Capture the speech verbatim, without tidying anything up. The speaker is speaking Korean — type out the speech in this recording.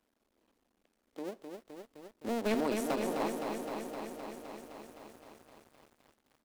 뭐 외모 있어.